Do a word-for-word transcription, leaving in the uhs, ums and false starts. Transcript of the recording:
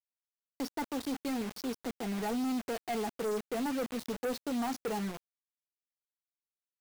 Esta posición existe generalmente en las producciones de presupuesto más grandes.